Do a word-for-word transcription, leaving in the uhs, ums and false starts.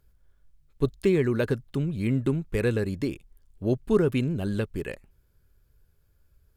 புத்தேளு லகத்தும் ஈண்டும் பெறலரிதே ஒப்புரவின் நல்லபிற